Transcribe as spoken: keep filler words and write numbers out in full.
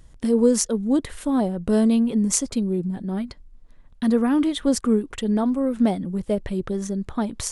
There was a wood fire burning in the sitting room that night, and around it was grouped a number of men with their papers and pipes.